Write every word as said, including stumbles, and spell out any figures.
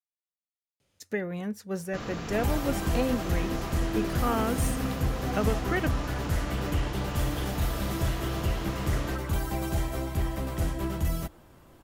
Experience was that the devil was angry because of a critical